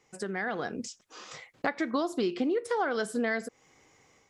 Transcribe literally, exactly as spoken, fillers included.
of Maryland. Doctor Goolsby, can you tell our listeners